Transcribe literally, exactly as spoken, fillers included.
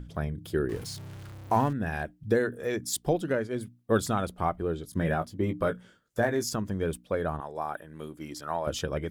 plain curious. On that, there it's Poltergeist is, or it's not as popular as it's made out to be, but that is something that is played on a lot in movies and all that shit. Like,